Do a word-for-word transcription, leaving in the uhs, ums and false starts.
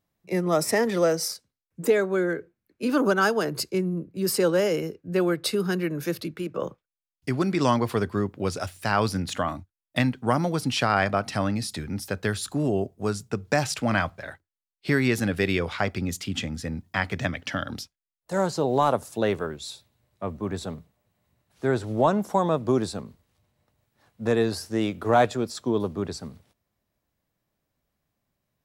in Los Angeles, there were, even when I went in U C L A, there were two hundred fifty people. It wouldn't be long before the group was a thousand strong. And Rama wasn't shy about telling his students that their school was the best one out there. Here he is in a video hyping his teachings in academic terms. There is a lot of flavors of Buddhism. There is one form of Buddhism that is the graduate school of Buddhism.